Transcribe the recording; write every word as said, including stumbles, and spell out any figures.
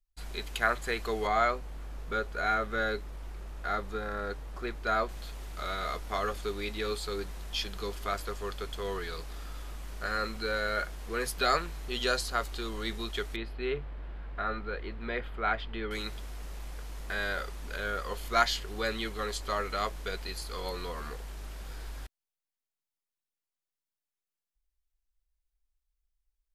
it can take a while, but I've uh, I've uh, clipped out uh, a part of the video, so it should go faster for tutorial. And uh, when it's done, you just have to reboot your P C, and uh, it may flash during uh, uh, or flash when you're gonna start it up, but it's all normal.